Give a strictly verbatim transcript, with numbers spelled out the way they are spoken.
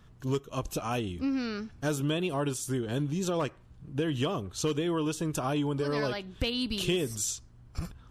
look up to I U, mm-hmm. as many artists do, and these are like they're young, so they were listening to I U when they when were like, like babies, kids.